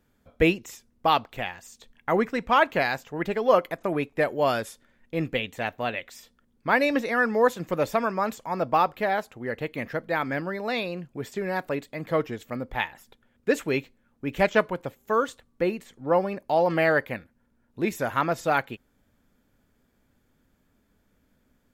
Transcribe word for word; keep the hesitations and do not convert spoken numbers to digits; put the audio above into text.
Bates Bobcast, our weekly podcast where we take a look at the week that was in Bates Athletics. My name is Aaron Morse, and for the summer months on the Bobcast, we are taking a trip down memory lane with student athletes and coaches from the past. This week, we catch up with the first Bates Rowing All-American, Lisa Hamasaki.